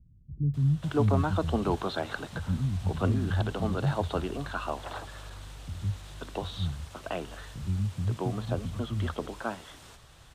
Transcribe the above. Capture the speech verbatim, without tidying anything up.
Het lopen marathonlopers eigenlijk. Over een uur hebben de honden de helft alweer ingehaald. Het bos wordt ijlig. De bomen staan niet meer zo dicht op elkaar.